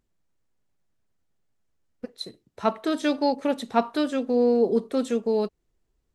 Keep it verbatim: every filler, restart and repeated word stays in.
그치. 밥도 주고, 그렇지. 밥도 주고, 옷도 주고,